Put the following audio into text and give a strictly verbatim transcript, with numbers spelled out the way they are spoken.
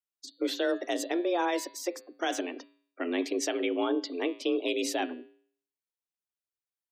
who served as M B I's sixth president from nineteen seventy-one to nineteen eighty-seven.